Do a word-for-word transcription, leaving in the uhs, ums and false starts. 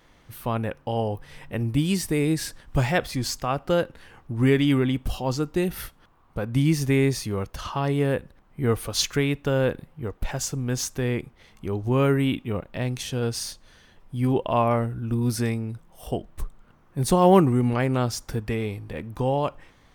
fun at all. And these days, perhaps you started really, really positive, but these days you're tired, you're frustrated, you're pessimistic, you're worried, you're anxious, you are losing hope. And so I want to remind us today that God